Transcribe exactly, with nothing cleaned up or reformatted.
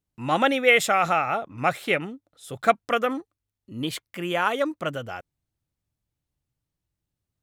मम निवेशाः मह्यं सुखप्रदं निष्क्रियायं प्रददाति।